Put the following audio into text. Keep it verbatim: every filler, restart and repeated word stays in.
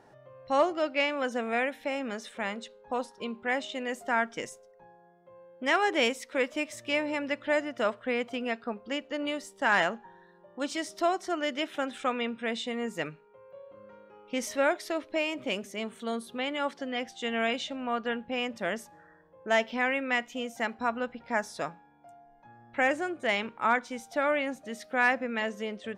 Paul Gauguin was a very famous French post-impressionist artist. Nowadays, critics give him the credit of creating a completely new style, which is totally different from Impressionism. His works of paintings influenced many of the next generation modern painters like Henri Matisse and Pablo Picasso. Present-day art historians describe him as the introducer